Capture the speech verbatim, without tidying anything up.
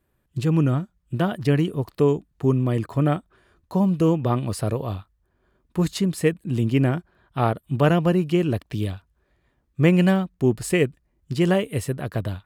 ᱡᱚᱢᱩᱱᱟ, ᱫᱟᱜ ᱡᱟᱹᱲᱤ ᱚᱠᱛᱚ ᱯᱩᱱ ᱢᱟᱭᱤᱞ ᱠᱷᱚᱱᱟᱜ ᱠᱚᱢ ᱫᱚ ᱵᱟᱝ ᱚᱥᱟᱨᱚᱜᱼᱟ, ᱯᱩᱪᱷᱤᱢ ᱥᱮᱫ ᱞᱤᱸᱜᱤᱱᱟ ᱟᱨ ᱵᱟᱨᱟᱵᱟᱨᱤ ᱜᱮ ᱞᱟᱹᱠᱛᱤᱭᱟ ᱾ ᱢᱮᱜᱷᱱᱟ ᱯᱩᱵ ᱥᱮᱫ ᱡᱮᱞᱟᱭ ᱮᱥᱮᱫ ᱟᱠᱟᱫᱟ ᱾